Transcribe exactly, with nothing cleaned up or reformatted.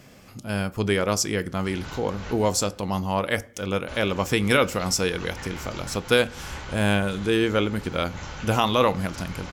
eh, på deras egna villkor, oavsett om man har ett eller elva fingrar, tror jag han säger vid ett tillfälle. Så att det, eh, det är ju väldigt mycket det det handlar om helt enkelt.